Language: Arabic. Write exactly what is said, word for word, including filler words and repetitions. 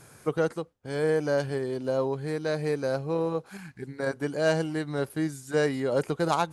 لو كانت له هلا هلا وهلا هلا هو، النادي الاهلي ما فيش زيه، قالت له كده عجب.